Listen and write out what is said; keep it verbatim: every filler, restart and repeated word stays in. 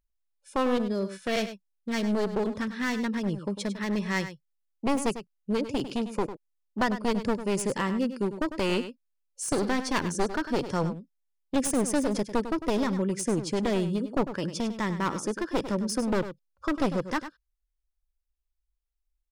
Foreigner Fair, ngày mười bốn tháng hai năm hai nghìn không trăm hai mươi hai. Biên dịch Nguyễn Thị Kim Phụng. Bản quyền thuộc về dự án nghiên cứu quốc tế. Sự va chạm giữa các hệ thống. Lịch sử xây dựng trật tự quốc tế là một lịch sử chứa đầy những cuộc cạnh tranh tàn bạo giữa các hệ thống xung đột, không thể hợp tác.